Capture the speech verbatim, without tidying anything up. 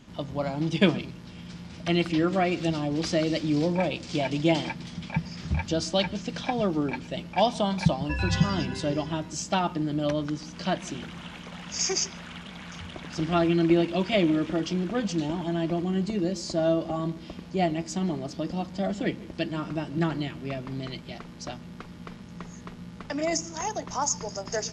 of what I'm doing. And if you're right, then I will say that you are right, yet again. Just like with the color room thing. Also, I'm stalling for time, so I don't have to stop in the middle of this cutscene. So I'm probably going to be like, okay, we're approaching the bridge now, and I don't want to do this, so, um, yeah, next time on Let's Play Clock Tower three. But not about, not now, we have a minute yet, so. I mean, it's highly possible that there's